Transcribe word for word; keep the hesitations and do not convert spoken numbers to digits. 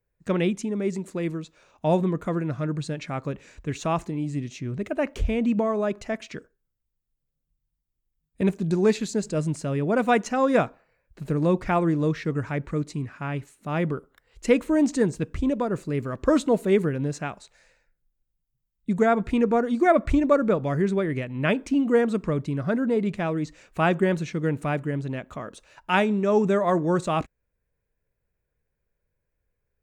They come in eighteen amazing flavors. All of them are covered in one hundred percent chocolate. They're soft and easy to chew. They got that candy bar-like texture. And if the deliciousness doesn't sell you, what if I tell you that they're low-calorie, low-sugar, high-protein, high-fiber? Take, for instance, the peanut butter flavor, a personal favorite in this house. You grab a peanut butter, you grab a peanut butter Built Bar, here's what you're getting. nineteen grams of protein, one hundred eighty calories, five grams of sugar, and five grams of net carbs. I know there are worse options.